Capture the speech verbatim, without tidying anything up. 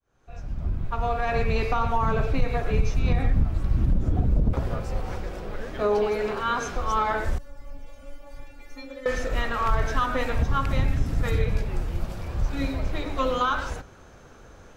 I've already made Balmoral a favourite each year. So we'll ask our exhibitors in our Champion of Champions to do two full laps.